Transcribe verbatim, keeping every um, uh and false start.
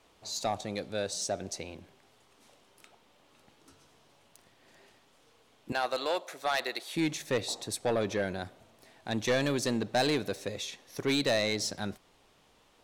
starting at verse seventeen. Now the Lord provided a huge fish to swallow Jonah, and Jonah was in the belly of the fish three days and